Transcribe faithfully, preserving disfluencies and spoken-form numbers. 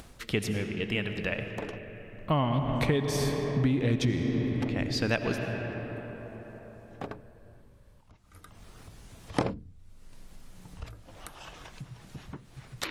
kids movie at the end of the day. Aw, kids, B A G. Okay, so that was...